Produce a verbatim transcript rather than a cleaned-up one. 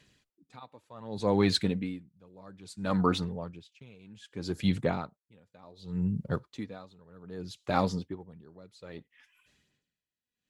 top of funnel is always going to be the largest numbers and the largest change, because if you've got, you know, thousand or two thousand or whatever it is, thousands of people going to your website,